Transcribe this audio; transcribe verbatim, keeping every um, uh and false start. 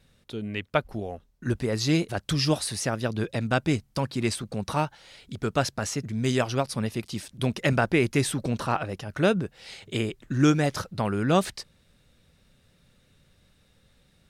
n'est pas courant. Le P S G va toujours se servir de Mbappé. Tant qu'il est sous contrat, il ne peut pas se passer du meilleur joueur de son effectif. Donc Mbappé était sous contrat avec un club et le mettre dans le loft,